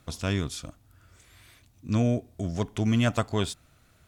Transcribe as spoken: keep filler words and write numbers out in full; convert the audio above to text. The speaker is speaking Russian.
остается. Ну, вот у меня такое